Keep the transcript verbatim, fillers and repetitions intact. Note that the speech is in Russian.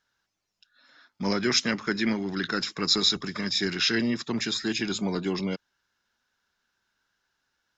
Молодежь необходимо вовлекать в процессы принятия решений, в том числе через молодежные организации.